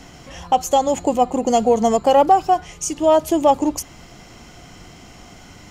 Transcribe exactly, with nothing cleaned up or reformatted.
Обстановку вокруг Нагорного Карабаха, ситуацию вокруг